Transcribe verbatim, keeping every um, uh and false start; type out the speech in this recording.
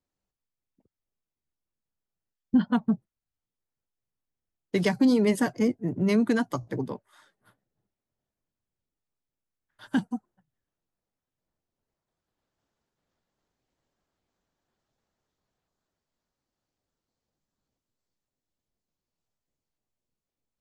で、逆に目ざ、え、眠くなったってこと？